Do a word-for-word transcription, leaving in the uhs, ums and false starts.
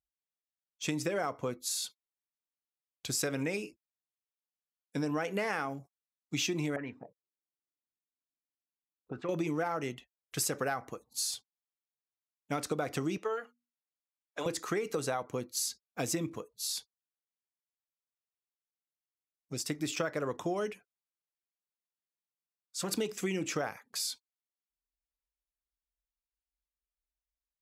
change their outputs to seven and eight. And then right now, we shouldn't hear anything. It's all being routed to separate outputs. Now let's go back to Reaper, and let's create those outputs as inputs. Let's take this track out of record. So let's make three new tracks.